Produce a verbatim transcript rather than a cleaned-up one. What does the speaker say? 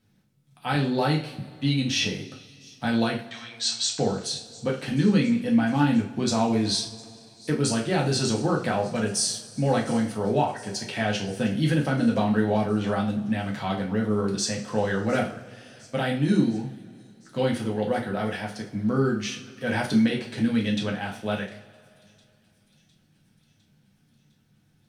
I like being in shape. I like doing some sports, but canoeing in my mind was always, it was like, yeah, this is a workout, but it's more like going for a walk. It's a casual thing, even if I'm in the Boundary Waters or on the Namakagon River or the Saint Croix or whatever. But I knew going for the world record, I would have to merge, I'd have to make canoeing into an athletic